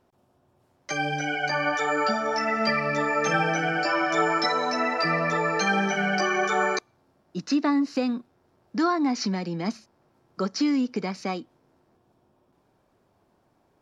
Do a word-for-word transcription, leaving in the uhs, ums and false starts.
いちばん線、ドアが閉まります。ご注意ください。